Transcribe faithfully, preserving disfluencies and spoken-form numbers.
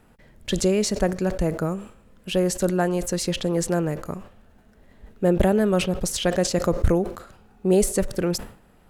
Czy dzieje się tak dlatego, że jest to dla niej coś jeszcze nieznanego? Membranę można postrzegać jako próg, miejsce, w którym